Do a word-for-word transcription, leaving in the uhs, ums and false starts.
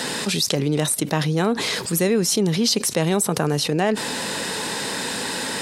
jusqu'à l'Université Paris un. Vous avez aussi une riche expérience internationale.